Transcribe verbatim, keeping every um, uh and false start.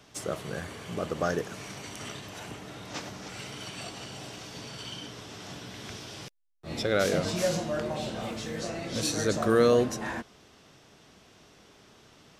Stuff in there. I'm about to bite it. Check it out, yo. This is a grilled